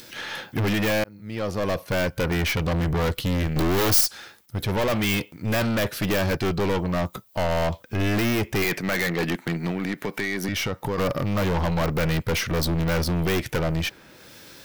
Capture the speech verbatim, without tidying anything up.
Hogy ugye mi az alapfeltevésed, amiből kiindulsz, hogyha valami nem megfigyelhető dolognak a létét megengedjük, mint null hipotézis, akkor nagyon hamar benépesül az univerzum végtelen is